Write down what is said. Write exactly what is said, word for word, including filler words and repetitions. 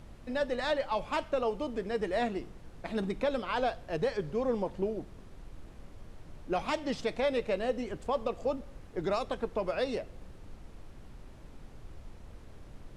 النادي الاهلي او حتى لو ضد النادي الاهلي، احنا بنتكلم على اداء الدور المطلوب. لو حد اشتكاني كنادي اتفضل خد اجراءاتك الطبيعيه.